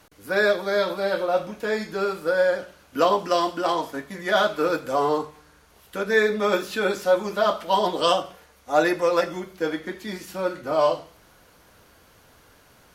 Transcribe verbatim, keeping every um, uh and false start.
Vert, vert, vert, la bouteille de verre. Blanc, blanc, blanc, ce qu'il y a dedans. Tenez, monsieur, ça vous apprendra. Allez boire la goutte avec les petits soldats.